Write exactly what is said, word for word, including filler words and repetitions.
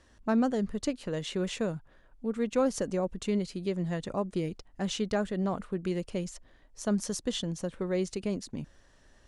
My mother in particular, she was sure, would rejoice at the opportunity given her to obviate, as she doubted not would be the case, some suspicions that were raised against me.